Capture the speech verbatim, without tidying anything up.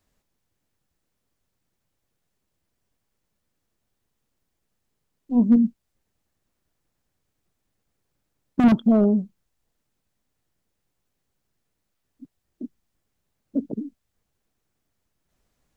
Ujú. Ok.